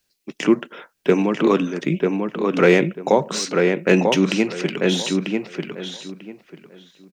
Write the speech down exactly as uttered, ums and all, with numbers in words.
include Dermot O'Leary, Dermot O'Leary, Brian Cox, Brian and Julian Fellows. And Julian Fellows.